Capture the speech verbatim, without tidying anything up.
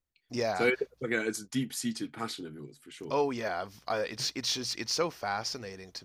Yeah. So it's like a, it's a deep-seated passion of yours for sure. Oh yeah, I've, I, it's it's just it's so fascinating to